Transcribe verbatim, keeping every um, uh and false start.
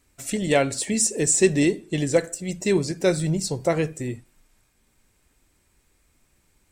La filiale suisse est cédée et les activités aux États-Unis sont arrêtées.